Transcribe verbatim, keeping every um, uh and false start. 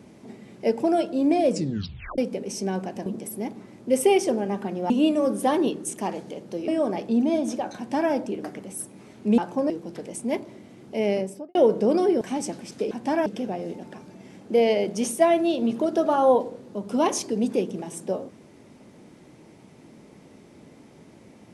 このイメージについてしまう方が多いんですね。で、聖書の中には右の座に疲れてというようなイメージが語られているわけです。このいうことですね。えー、それをどのように解釈して語られていけばよいのか。で、実際に御言葉を詳しく見ていきますと、